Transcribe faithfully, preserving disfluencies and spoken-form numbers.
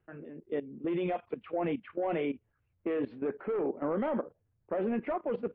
in, in leading up to twenty twenty is the coup. And remember, President Trump was the